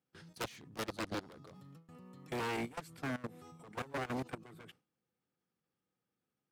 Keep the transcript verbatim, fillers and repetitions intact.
coś bardzo odległego. Jest odległe, ale nie tak bardzo